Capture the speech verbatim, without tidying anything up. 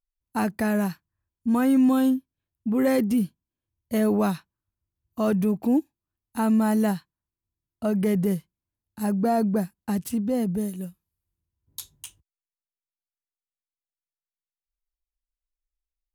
àkàrà mọ́ínmọ́ín búrẹ́dì ẹ̀wà ọ̀dùnkún àmàlà ọ̀gẹ̀dẹ̀ àgbagbà àti bẹ́ẹ̀ bẹ́ẹ̀ lọ.